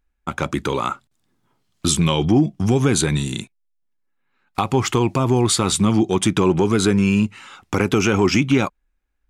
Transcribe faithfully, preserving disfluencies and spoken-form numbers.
kapitola. Znovu vo väzení. Apoštol Pavol sa znovu ocitol vo väzení, pretože ho Židia